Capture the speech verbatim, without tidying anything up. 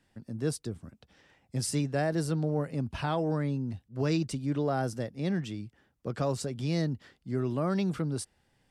and this different. And see, that is a more empowering way to utilize that energy because, again, you're learning from this.